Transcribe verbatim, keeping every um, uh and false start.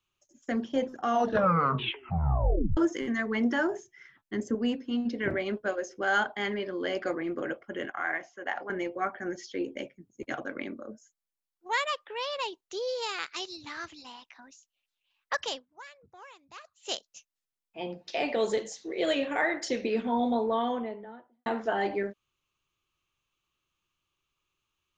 some kids all got rainbows in their windows. And so we painted a rainbow as well and made a Lego rainbow to put in ours so that when they walk on the street, they can see all the rainbows. What a great idea. I love Legos. Okay, one more and that's it. And Kegels, it's really hard to be home alone and not have uh, your